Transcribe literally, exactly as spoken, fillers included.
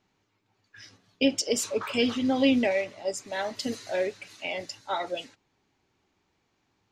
It is occasionally known as mountain oak and iron.